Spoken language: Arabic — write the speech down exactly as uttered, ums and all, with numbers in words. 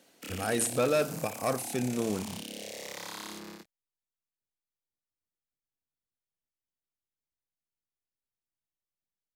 أنا عايز بلد بحرف النون.